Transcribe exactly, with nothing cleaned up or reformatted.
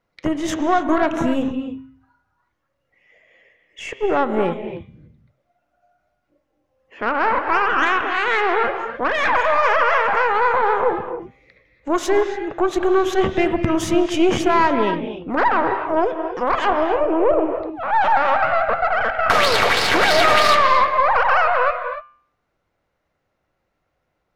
Tem um disco voador aqui. Deixa eu lá ver. Você conseguiu não ser pego pelo cientista, alien.